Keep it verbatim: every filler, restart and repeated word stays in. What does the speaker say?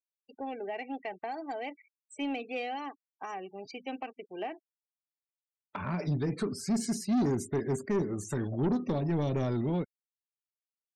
como lugares encantados, a ver si me lleva a algún sitio en particular. Ah, y de hecho, sí, sí, sí, este, es que seguro te va a llevar a algo.